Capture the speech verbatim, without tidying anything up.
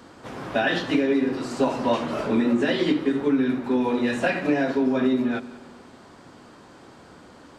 فعشت جميلة الصحبة ومن زيك في كل الكون يا ساكنة جوه نينا.